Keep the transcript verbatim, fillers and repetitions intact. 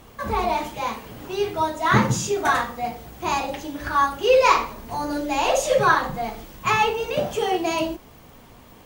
O tərəfdə bir qoca kişi vardı. Pərikin xalqı ilə onun nə işi vardı? Əyninin köynəyi